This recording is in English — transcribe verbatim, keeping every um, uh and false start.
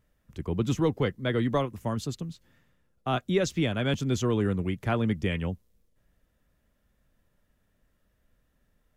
But just real quick, Mego, you brought up the farm systems. Uh, E S P N, I mentioned this earlier in the week, Kylie McDaniel.